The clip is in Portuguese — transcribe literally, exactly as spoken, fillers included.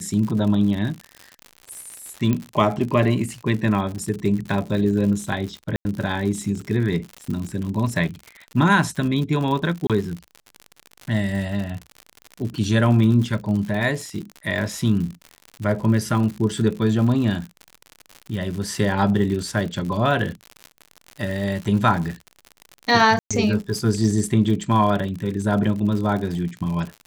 cinco da manhã, quatro e cinquenta e nove você tem que estar tá atualizando o site para entrar e se inscrever, senão você não consegue. Mas também tem uma outra coisa. É, o que geralmente acontece é assim, vai começar um curso depois de amanhã, e aí você abre ali o site agora, é, tem vaga. Ah, sim. As pessoas desistem de última hora, então eles abrem algumas vagas de última hora.